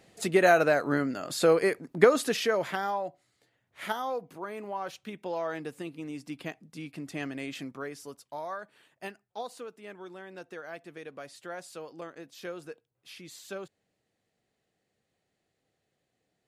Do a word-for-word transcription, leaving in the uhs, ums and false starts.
to get out of that room, though. So it goes to show how how brainwashed people are into thinking these deca- decontamination bracelets are. And also at the end, we learn that they're activated by stress. So it, lear- it shows that she's so